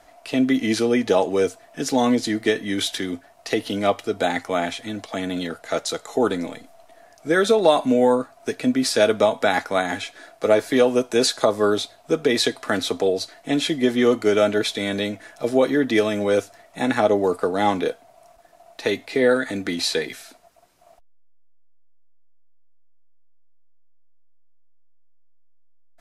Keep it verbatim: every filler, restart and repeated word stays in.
can be easily dealt with as long as you get used to taking up the backlash and planning your cuts accordingly. There's a lot more that can be said about backlash, but I feel that this covers the basic principles and should give you a good understanding of what you're dealing with and how to work around it. Take care and be safe.